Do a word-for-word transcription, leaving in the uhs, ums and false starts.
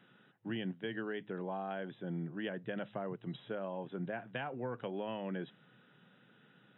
reinvigorate their lives and re-identify with themselves. And that, that work alone is